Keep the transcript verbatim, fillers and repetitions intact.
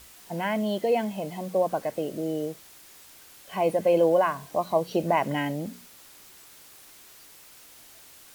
แต่หน้านี้ก็ยังเห็นทำตัวปกติดีใครจะไปรู้ล่ะว่าเขาคิดแบบนั้น